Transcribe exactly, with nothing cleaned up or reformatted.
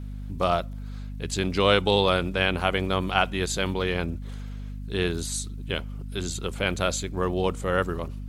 but it's enjoyable, and then having them at the assembly and is yeah is a fantastic reward for everyone.